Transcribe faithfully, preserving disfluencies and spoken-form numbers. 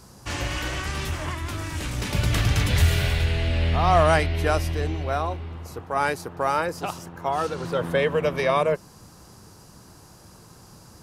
All right, Justin. Well, surprise, surprise. This is a car that was our favorite of the auto